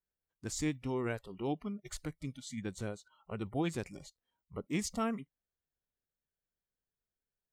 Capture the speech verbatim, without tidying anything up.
The Sid door rattled open, expecting to see the Zaz or the boys at last, but each time it